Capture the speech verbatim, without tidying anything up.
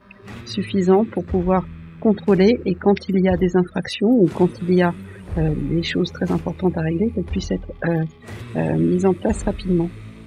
suffisant pour pouvoir contrôler, et quand il y a des infractions ou quand il y a euh, des choses très importantes à régler, qu'elles puissent être euh, euh, mises en place rapidement.